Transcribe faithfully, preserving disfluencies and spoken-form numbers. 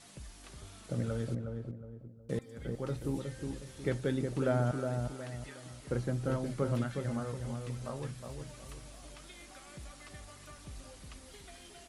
También lo vi, también lo vi, también lo vi. Eh, ¿Recuerdas tú qué película presenta un personaje llamado Power?